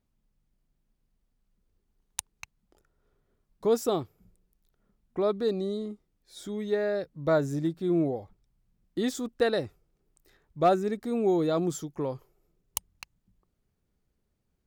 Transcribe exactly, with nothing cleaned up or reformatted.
Kosa kulɔ beni su yɛ baziliki wɔɔ isu tɛlɛ baziliki wɔɔ ya musu kulɔ.